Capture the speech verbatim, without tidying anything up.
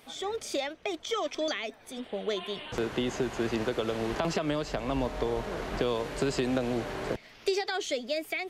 胸前被救出来，惊魂未定。是第一次执行这个任务，当下没有想那么多，就执行任务。地下道水淹三